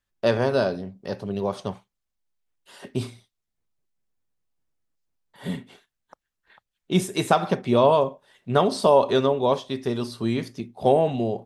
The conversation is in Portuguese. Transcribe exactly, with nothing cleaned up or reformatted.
É verdade. Eu também não gosto, não. E, e sabe o que é pior? Não só eu não gosto de Taylor Swift, como